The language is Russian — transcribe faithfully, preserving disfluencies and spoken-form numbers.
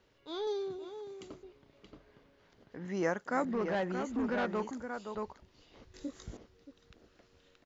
Верка, Благовесть, городок, городок.